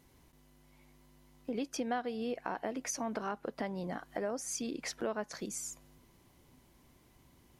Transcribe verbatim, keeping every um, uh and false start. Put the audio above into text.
Il était marié à Alexandra Potanina, elle aussi exploratrice.